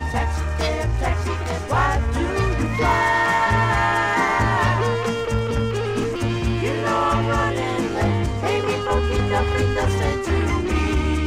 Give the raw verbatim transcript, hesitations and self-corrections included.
Taxi cab, taxi cab, why do you fly? You know I'm running late. Hey, mi poquito frita, say to me.